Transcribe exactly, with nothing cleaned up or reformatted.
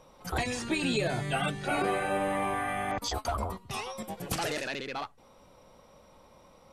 Expedia.